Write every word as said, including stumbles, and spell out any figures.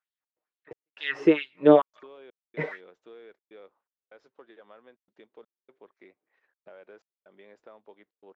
Que sí, no. Estuvo divertido, amigo, estuvo divertido. Gracias por llamarme en tu tiempo libre porque la verdad es que también estaba un poquito aburrido.